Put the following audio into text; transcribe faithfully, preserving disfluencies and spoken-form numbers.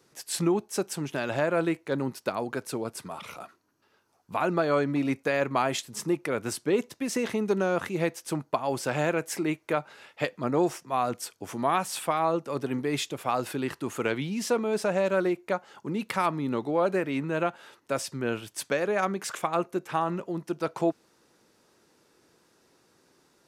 zu nutzen, um schnell herzuliegen und die Augen zuzumachen. Weil man ja im Militär meistens nicht gerade das Bett bei sich in der Nähe hat, zum Pause herzulegen, hat man oftmals auf dem Asphalt oder im besten Fall vielleicht auf einer Wiese herliegen. Und ich kann mich noch gut erinnern, dass mir die Bären gefaltet haben unter der Kopf.